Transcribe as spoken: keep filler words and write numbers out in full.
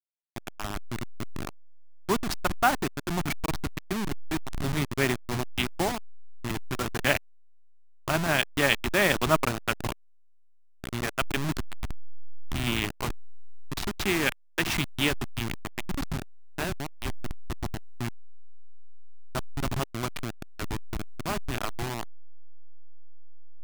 Потім в стартапі ти можеш просто підтягнути основні двері твого кейко і сказати, ей, в мене є ідея, вона принесе гроші. І напряму і ось, по суті, те, що є такі механізми, це є набагато легше або